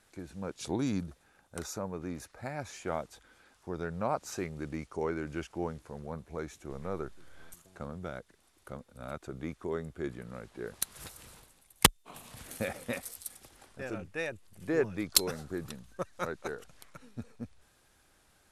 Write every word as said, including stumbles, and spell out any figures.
as much lead as some of these pass shots where they're not seeing the decoy, they're just going from one place to another. Coming back. Come, that's a decoying pigeon right there. That's yeah, a dead, dead decoying pigeon right there.